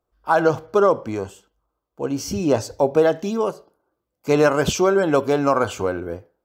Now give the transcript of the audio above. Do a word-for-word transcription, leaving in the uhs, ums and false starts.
a los propios policías operativos que le resuelven lo que él no resuelve.